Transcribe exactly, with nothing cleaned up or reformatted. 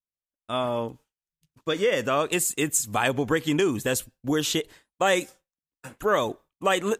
Um, but yeah, dog, it's it's viable breaking news. That's where shit. Like, bro, like li-